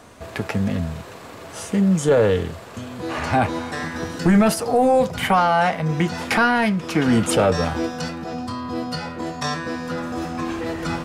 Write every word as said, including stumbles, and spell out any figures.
took him in. Sinjay, we must all try and be kind to each other.